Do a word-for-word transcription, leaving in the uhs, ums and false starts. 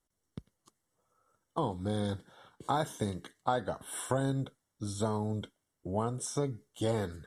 Oh man, I think I got friend zoned once again.